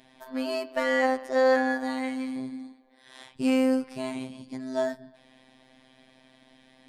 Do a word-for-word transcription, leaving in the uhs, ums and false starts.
me better than you can love.